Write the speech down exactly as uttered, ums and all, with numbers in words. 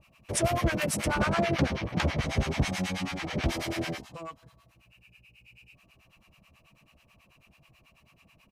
Forward this time. Hook.